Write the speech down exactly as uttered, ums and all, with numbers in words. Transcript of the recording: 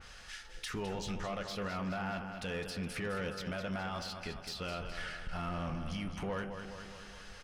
tools and products around that. Uh, it's Infura, it's MetaMask, it's uh, um, Uport.